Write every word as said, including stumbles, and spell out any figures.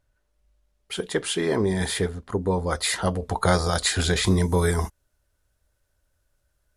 Przecie przyjemnie się wypróbować albo pokazać, że się nie boję.